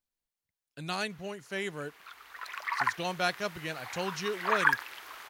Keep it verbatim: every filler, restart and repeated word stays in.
a nine-point favorite. So it's gone back up again. I told you it would.